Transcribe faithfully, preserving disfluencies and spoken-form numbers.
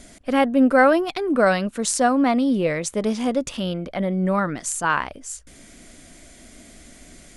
It had been growing and growing for so many years that it had attained an enormous size.